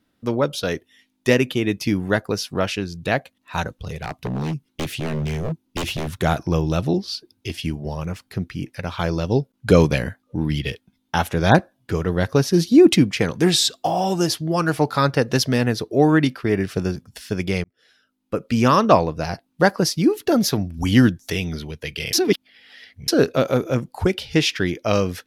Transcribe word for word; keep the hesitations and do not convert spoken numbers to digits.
the website dedicated to Reckless Rush's deck, how to play it optimally. If you're new, if you've got low levels, if you want to compete at a high level, go there, read it. After that, go to Reckless's YouTube channel. There's all this wonderful content this man has already created for the for the game. But beyond all of that, Reckless, you've done some weird things with the game. So it's a, a, a quick history of